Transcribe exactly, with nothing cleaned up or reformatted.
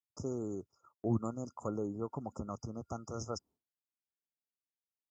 que uno en el colegio como que no tiene tantas